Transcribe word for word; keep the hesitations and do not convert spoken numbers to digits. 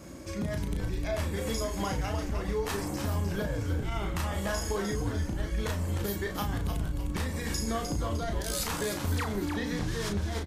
Everything of my heart for you is soundless. My love for you is reckless, baby. This is not longer help to the things. This is